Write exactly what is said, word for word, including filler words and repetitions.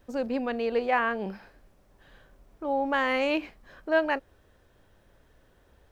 สื่อพิมพ์วันนี้หรือยังรู้ไหมเรื่องนั้น